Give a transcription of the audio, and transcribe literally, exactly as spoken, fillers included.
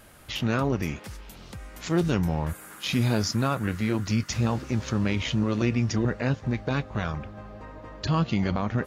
nationality. Furthermore, she has not revealed detailed information relating to her ethnic background. Talking about her